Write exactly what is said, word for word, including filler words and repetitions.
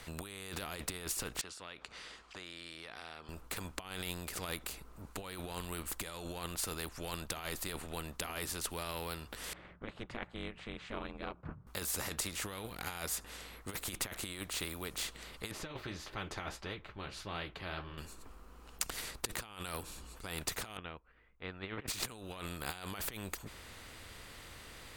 weird ideas such as like the um, combining like boy one with girl one, so if one dies, the other one dies as well, and Riki Takeuchi showing up as the head teacher role as Riki Takeuchi, which itself is fantastic, much like um, Takano, playing Takano in the original one. Um, I think